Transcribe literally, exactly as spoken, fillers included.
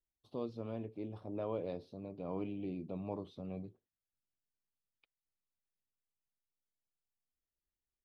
مستوى الزمالك ايه اللي خلاه واقع السنة دي او إيه اللي دمره السنة دي؟